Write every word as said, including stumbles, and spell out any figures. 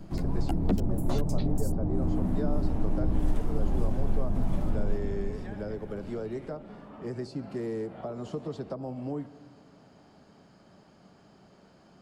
setecientas veintidós familias salieron sorteadas, en total, esto de ayuda mutua, la de, la de cooperativa directa. Es decir, que para nosotros estamos muy